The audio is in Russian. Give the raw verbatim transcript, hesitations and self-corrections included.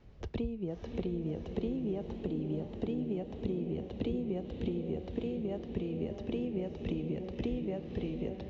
Привет, привет, привет, привет, привет, привет, привет, привет, привет, привет, привет, привет, привет, привет, привет.